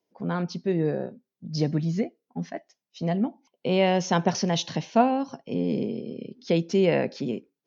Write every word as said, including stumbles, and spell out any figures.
qu'on a un petit peu euh, diabolisé, en fait, finalement. Et euh, c'est un personnage très fort et qui a été, euh, qui est